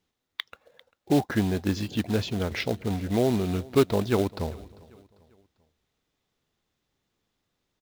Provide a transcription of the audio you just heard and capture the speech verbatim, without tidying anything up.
Aucune des équipes nationales championnes du monde ne peut en dire autant.